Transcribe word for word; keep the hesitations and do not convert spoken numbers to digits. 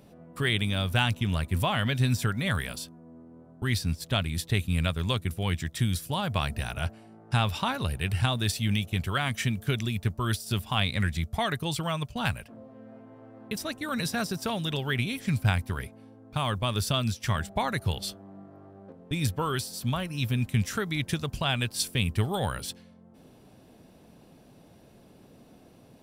creating a vacuum-like environment in certain areas. Recent studies taking another look at Voyager two's flyby data have highlighted how this unique interaction could lead to bursts of high-energy particles around the planet. It's like Uranus has its own little radiation factory, powered by the sun's charged particles. These bursts might even contribute to the planet's faint auroras,